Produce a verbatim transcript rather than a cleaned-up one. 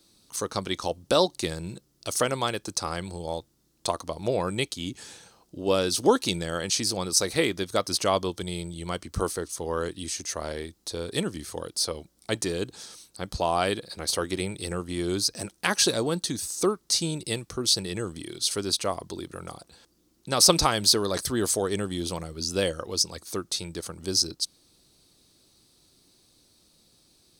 for a company called Belkin. A friend of mine at the time, who I'll talk about more, Nikki, was working there, and she's the one that's like, hey, they've got this job opening. You might be perfect for it. You should try to interview for it. So I did. I applied, and I started getting interviews. And actually, I went to thirteen in-person interviews for this job, believe it or not. Now, sometimes there were like three or four interviews when I was there. It wasn't like thirteen different visits.